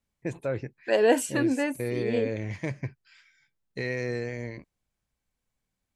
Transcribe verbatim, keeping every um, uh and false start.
Está bien. Pero es un decir. Este, eh,